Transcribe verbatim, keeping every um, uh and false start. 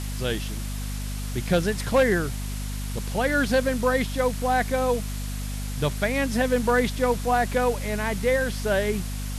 because it's clear the players have embraced Joe Flacco, the fans have embraced Joe Flacco, and I dare say